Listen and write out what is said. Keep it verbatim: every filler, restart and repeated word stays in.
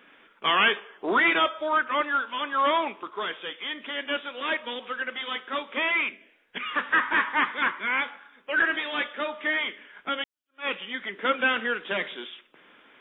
All right? Read up for it on your on your own, for Christ's sake. Incandescent light bulbs are going to be like cocaine. They're going to be like cocaine. I mean, imagine you can come down here to Texas,